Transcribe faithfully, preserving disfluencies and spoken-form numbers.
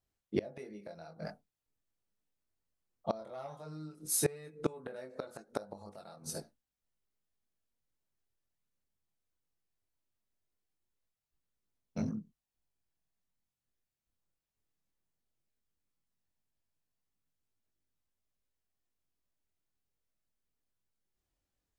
या देवी का नाम है। और रामफल से तो डिराइव कर सकता है बहुत आराम से। हम्म,